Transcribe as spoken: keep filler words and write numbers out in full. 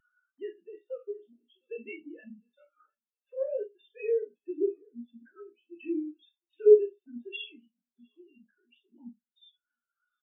Yesterday suffers much as they made the end of the suffering. For as the Spirit of deliverance encouraged the Jews, so did censorship to fully encourage the Romans.